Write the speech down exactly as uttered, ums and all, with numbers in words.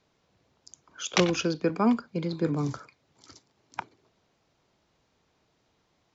что лучше, Сбербанк или Сбербанк?